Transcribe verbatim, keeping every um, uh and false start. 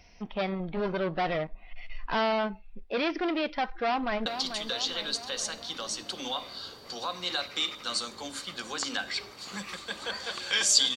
can do a little better. Uh, it is going to be a tough draw. Mind aptitude à gérer le stress acquis dans ces tournois pour amener la paix dans un conflit de voisinage. Si